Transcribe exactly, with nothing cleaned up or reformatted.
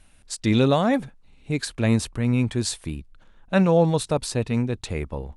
"Still alive?" he explained, springing to his feet and almost upsetting the table.